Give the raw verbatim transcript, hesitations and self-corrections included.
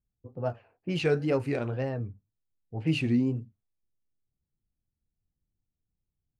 بقى في شادية وفي أنغام وفي شيرين.